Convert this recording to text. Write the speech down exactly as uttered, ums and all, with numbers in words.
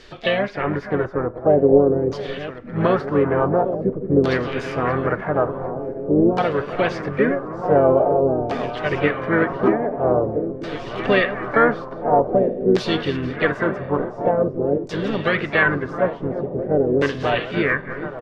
So I'm just going to sort of play the one I mostly know. I'm not super familiar with this song, but I've had a lot of requests to do it, so I'll, uh, I'll try to get through it here. Um, play it first, I'll play it through so you can get a sense of what it sounds like, and then I'll break it down into sections so you can kind of learn it by ear.